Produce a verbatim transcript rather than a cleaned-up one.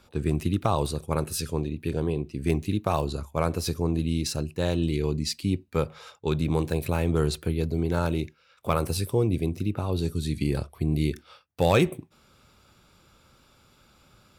venti di pausa, quaranta secondi di piegamenti, venti di pausa, quaranta secondi di saltelli o di skip o di mountain climbers per gli addominali, quaranta secondi, venti di pausa e così via. Quindi poi